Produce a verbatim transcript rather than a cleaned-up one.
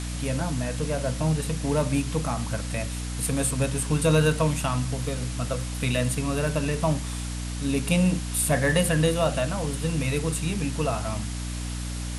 कि है ना, मैं तो क्या करता हूँ, जैसे पूरा वीक तो काम करते हैं, जैसे मैं सुबह तो स्कूल चला जाता हूँ, शाम को फिर मतलब फ्रीलांसिंग वगैरह कर लेता हूँ, लेकिन सैटरडे संडे जो आता है ना, उस दिन मेरे को चाहिए बिल्कुल आराम।